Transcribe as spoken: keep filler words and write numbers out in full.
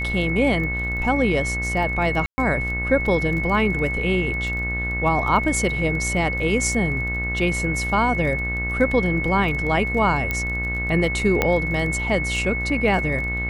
came in, Peleus sat by the hearth, crippled and blind with age, while opposite him sat Aeson, Jason's father, crippled and blind likewise. And the two old men's heads shook together,